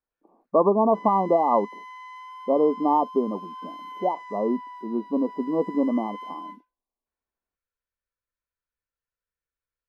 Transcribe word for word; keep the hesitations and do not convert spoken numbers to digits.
But we're going to find out that it has not been a weekend. Yeah. Right? It has been a significant amount of time.